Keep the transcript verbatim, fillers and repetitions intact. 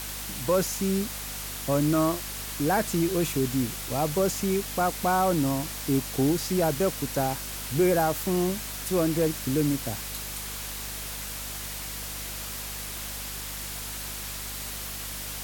bọ́ sí ọ̀nà láti Òṣòdì wàá bọ́ sí pápá ọ̀nà Èkó sí Abẹ́òkúta gbéra fún two hundred kilometre.